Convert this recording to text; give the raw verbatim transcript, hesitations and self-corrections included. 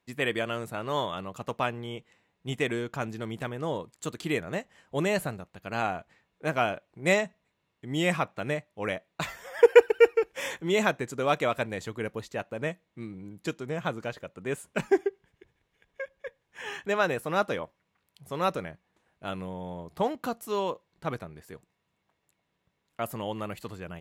ジテレビアナウンサーのあのカトパンに似てる感じの見た目のちょっと綺麗なねお姉さんだったから、なんかね見え張ったね俺見え張ってちょっとわけわかんない食レポしちゃったね。うんちょっとね恥ずかしかったですでまあねその後よその後ねあのー、とんかつを食べたんですよ。あその女の人とじゃない